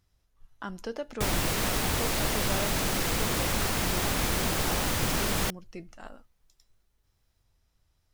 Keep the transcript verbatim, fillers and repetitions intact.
Amb tota probabilitat fou saquejada per unes tropes espanyoles que lluitaven i amortitzada.